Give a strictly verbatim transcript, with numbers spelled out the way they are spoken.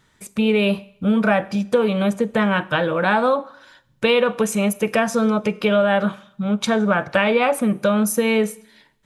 respire un ratito y no esté tan acalorado, pero pues en este caso no te quiero dar muchas batallas, entonces